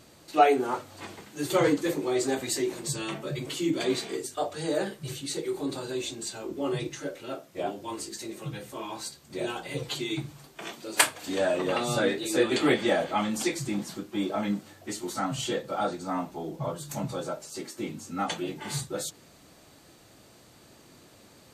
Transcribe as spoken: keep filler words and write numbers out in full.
Explain that. There's very different ways in every sequencer, but in Cubase it's up here. If you set your quantization to one eight triplet, yeah. or one sixteen if you want to go fast, do yeah. that, hit Q, does it? Yeah, yeah. Um, so so the grid, yeah, I mean sixteenths would be, I mean, this will sound shit, but as example, I'll just quantize that to sixteenths, and that will be a, a